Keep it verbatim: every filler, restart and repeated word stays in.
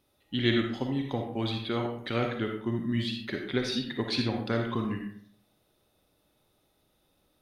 Il est le premier compositeur grec de musique classique occidentale connu.